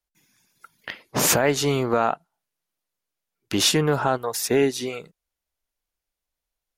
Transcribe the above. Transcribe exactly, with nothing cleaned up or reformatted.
祭神はビシュヌ派の聖人